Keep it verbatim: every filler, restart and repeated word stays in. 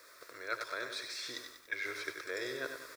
Mais là, le problème, c'est que si je fais play,